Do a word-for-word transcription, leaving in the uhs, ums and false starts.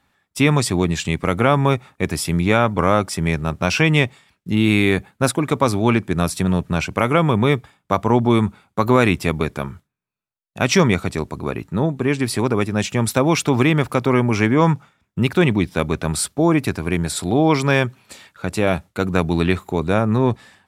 Тема сегодняшней программы – это семья, брак, семейные отношения. И насколько позволит пятнадцать минут нашей программы, мы попробуем поговорить об этом. О чем я хотел поговорить? Ну, прежде всего, давайте начнем с того, что время, в которое мы живем, никто не будет об этом спорить, это время сложное, хотя когда было легко, да, ну,